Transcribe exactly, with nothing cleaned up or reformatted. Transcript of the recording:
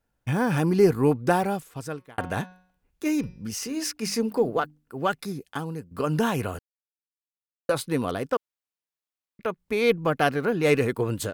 यहाँ हामीले रोप्दा र फसल काट्दा केही विशेष किसिमको वाकवाकी आउने गन्ध आइरहन्छ जसले मलाई त पेट बटारेर ल्याइरहेको हुन्छ।